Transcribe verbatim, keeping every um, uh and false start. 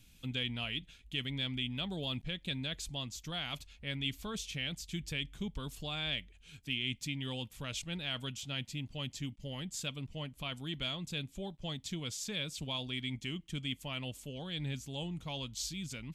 Monday night, giving them the number one pick in next month's draft and the first chance to take Cooper Flagg. The eighteen-year-old freshman averaged nineteen point two points, seven point five rebounds, and four point two assists while leading Duke to the Final Four in his lone college season.